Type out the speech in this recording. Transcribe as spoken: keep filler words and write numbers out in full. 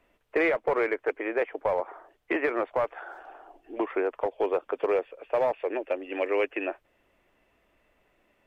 Три опоры электропередач упало. И зерносклад, бывший от колхоза, который оставался, ну там, видимо, животина.